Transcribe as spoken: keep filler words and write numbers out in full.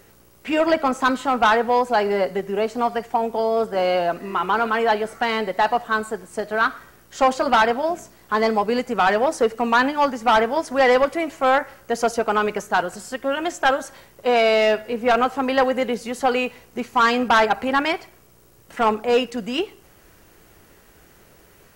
Purely consumption variables like the, the duration of the phone calls, the amount of money that you spend, the type of handset, et cetera. Social variables, and then mobility variables. So if combining all these variables, we are able to infer the socioeconomic status. The socioeconomic status, uh, if you are not familiar with it, is usually defined by a pyramid from A to D.